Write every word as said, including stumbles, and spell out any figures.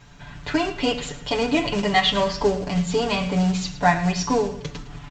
Twin Peaks Canadian International School and Saint Anthony's Primary School.